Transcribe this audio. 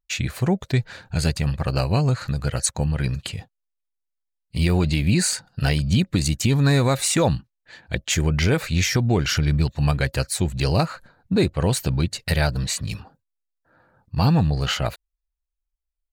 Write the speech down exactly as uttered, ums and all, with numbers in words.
овощи и фрукты, а затем продавал их на городском рынке. Его девиз «Найди позитивное во всем», отчего Джефф еще больше любил помогать отцу в делах, да и просто быть рядом с ним. Мама малыша